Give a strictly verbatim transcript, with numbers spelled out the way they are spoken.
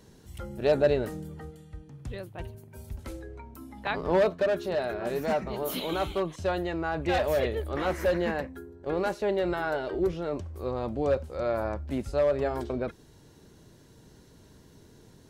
Привет, Дарина. Привет, батя. Как? Вот, короче, ребята, у, у нас тут сегодня на обед... Ой, у нас сегодня... У нас сегодня на ужин э, будет э, пицца. Вот я вам подготовил.